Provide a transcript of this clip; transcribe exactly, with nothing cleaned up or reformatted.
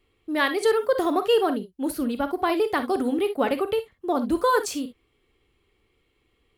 ମ୍ୟାନେଜରଙ୍କୁ ଧମକେଇବନି । ମୁଁ ଶୁଣିବାକୁ ପାଇଲି ତାଙ୍କ ରୁମରେ କୁଆଡ଼େ ଗୋଟେ ବନ୍ଧୁକ ଅଛି ।